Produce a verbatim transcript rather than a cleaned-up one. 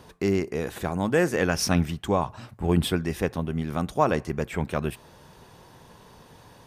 Et Fernandez, elle a cinq victoires pour une seule défaite en deux mille vingt-trois. Elle a été battue en quart de finale.